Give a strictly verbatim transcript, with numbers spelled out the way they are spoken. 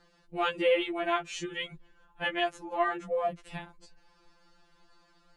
One day when I'm shooting, I met a large white cat.